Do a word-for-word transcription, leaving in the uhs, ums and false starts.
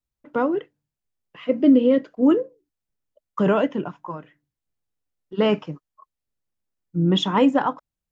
باور بحب ان هي تكون قراءة الافكار، لكن مش عايزة اقرا